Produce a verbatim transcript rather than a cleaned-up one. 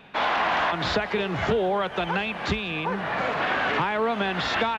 On second and four at the nineteen, Hiram and Scott